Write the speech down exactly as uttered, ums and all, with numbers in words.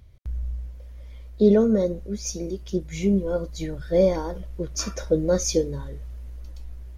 Il emmène aussi l'équipe junior du Real au titre national.